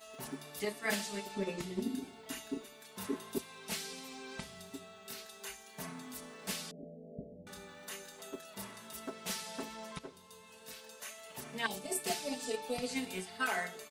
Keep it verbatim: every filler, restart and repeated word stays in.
differential equation. Now, this differential equation is hard